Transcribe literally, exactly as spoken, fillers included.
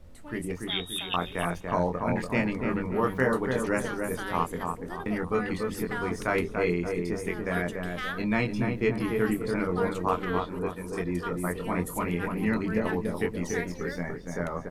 previous, previous podcast called Understanding Urban Warfare, which addresses this topic. In your book, you specifically cite a statistic that in nineteen fifty, thirty percent of the world's population lived in cities, but by twenty twenty, it nearly doubled to fifty-six percent. So